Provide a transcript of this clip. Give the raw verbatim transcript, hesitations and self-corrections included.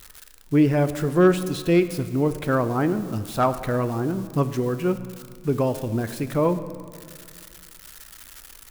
We have traversed the states of North Carolina, of South Carolina, of Georgia, the Gulf of Mexico,